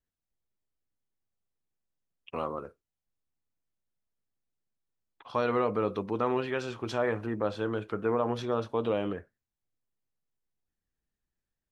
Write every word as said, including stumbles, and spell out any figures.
Ah, vale. Joder, bro, pero tu puta música se escuchaba que flipas, eh. Me desperté con la música a las cuatro a m.